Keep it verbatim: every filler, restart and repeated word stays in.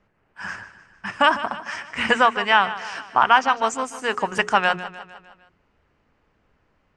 그래서 그냥 마라샹궈 소스 검색하면